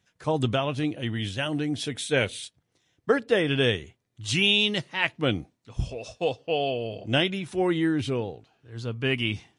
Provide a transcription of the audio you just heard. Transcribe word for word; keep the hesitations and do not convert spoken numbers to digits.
called the balloting a resounding success. Birthday today, Gene Hackman. Ho, ho, ho. ninety-four years old. There's a biggie.